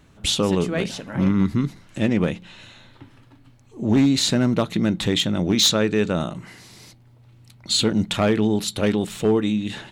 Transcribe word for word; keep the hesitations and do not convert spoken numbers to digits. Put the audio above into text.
Absolutely. situation, right? Mm-hmm. Anyway, we sent him documentation, and we cited uh, certain titles, Title forty,